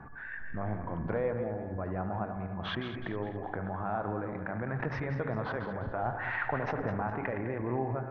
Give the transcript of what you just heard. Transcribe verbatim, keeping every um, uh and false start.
nos encontremos, vayamos al mismo sitio, busquemos árboles. En cambio en este siento que no sé, como está con esa temática ahí de brujas,